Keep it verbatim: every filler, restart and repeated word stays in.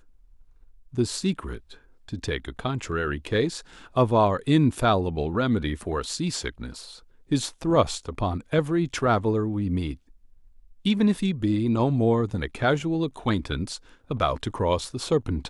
The secret, to take a contrary case, of our infallible remedy for seasickness is thrust upon every traveller we meet, even if he be no more than a casual acquaintance about to cross the Serpentine.